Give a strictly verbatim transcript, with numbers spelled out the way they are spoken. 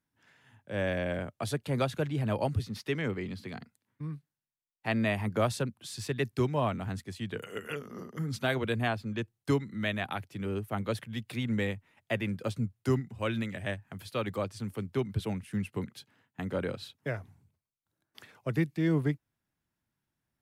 Øh, og så kan jeg også godt lide, at han er jo om på sin stemme jo hver eneste gang. Mm. Han, øh, han gør sig selv lidt dummere, når han skal sige det. Han snakker på den her sådan lidt dum mandeagtig noget, for han kan også lige grine med, at det er en, også en dum holdning at have. Han forstår det godt, det er sådan for en dum persons synspunkt. Han gør det også. Ja. Og det, det er jo vigtigt.